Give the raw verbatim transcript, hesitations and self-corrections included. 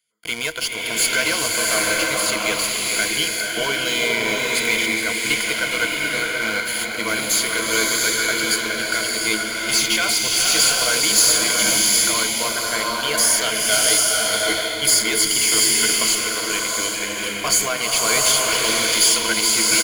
Примета, что ускоряло трудоустройство все бедствия. Ковид, войны, бесконечные конфликты, которые э, революции, которые идут один за другим каждый день. И сейчас вот все собрались, и, можно сказать, была такая месса, да, и такой и светский, еще раз говорю, по сути, религиозный, послание человечеству, что мы здесь собрались и